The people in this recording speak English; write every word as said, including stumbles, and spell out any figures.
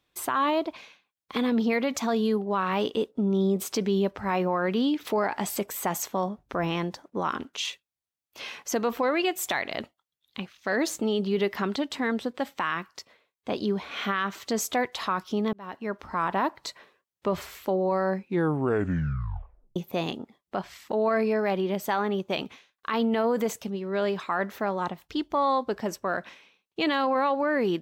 side. And I'm here to tell you why it needs to be a priority for a successful brand launch. So before we get started, I first need you to come to terms with the fact that you have to start talking about your product before you're ready. Anything, before you're ready to sell anything. I know this can be really hard for a lot of people because we're, you know, we're all worried.